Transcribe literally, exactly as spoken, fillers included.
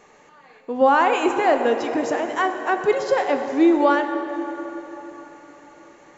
Why? Is that a legit question? I, I'm, I'm pretty sure everyone